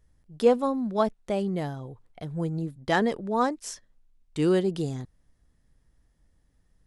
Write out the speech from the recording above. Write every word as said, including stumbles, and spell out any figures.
Give them what they know, and when you've done it once, do it again.